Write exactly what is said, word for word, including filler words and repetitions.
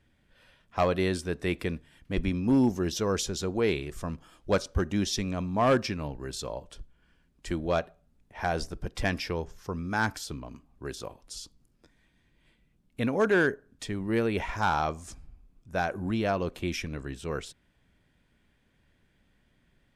How it is that they can maybe move resources away from what's producing a marginal result to what has the potential for maximum results. In order to really have that reallocation of resources,